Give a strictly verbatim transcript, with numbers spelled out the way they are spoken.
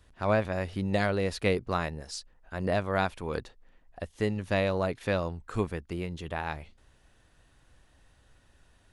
However, he narrowly escaped blindness, and ever afterward, a thin veil-like film covered the injured eye.